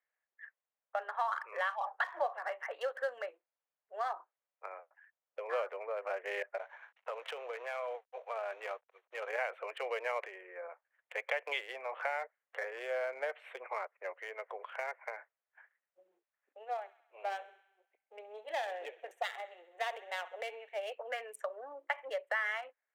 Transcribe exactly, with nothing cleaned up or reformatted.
Còn họ là họ bắt buộc là phải phải yêu thương mình, đúng không? À, đúng rồi, đúng rồi. Bởi vì uh, sống chung với nhau, uh, nhiều nhiều thế hệ sống chung với nhau thì uh, cái cách nghĩ nó khác, cái uh, nếp sinh hoạt nhiều khi nó cũng khác ha. Đúng rồi. Ừ. Và mình nghĩ là thực sự thì gia đình nào cũng nên như thế, cũng nên sống tách biệt ra ấy.